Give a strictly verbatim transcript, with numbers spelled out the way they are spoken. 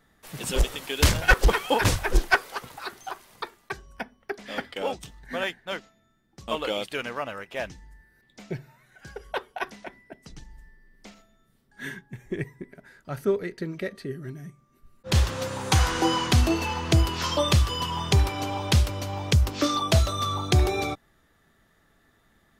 Is there anything good in there? Oh god. Oh, Renee, no! Oh, oh look, god. He's doing a runner again. I thought it didn't get to you, Renee.